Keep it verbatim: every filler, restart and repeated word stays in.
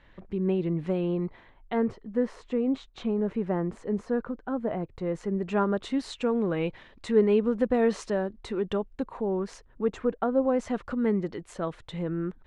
be made in vain, and this strange chain of events encircled other actors in the drama too strongly to enable the barrister to adopt the course which would otherwise have commended itself to him.